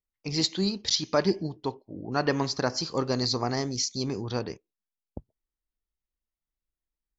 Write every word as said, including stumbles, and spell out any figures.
Existují případy útoků na demonstracích organizované místními úřady.